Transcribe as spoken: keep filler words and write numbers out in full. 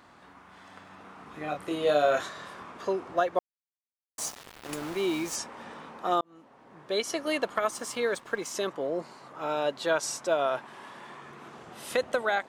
I got the uh, light bars, and then these. Um, basically, the process here is pretty simple. Uh, just uh, fit the rack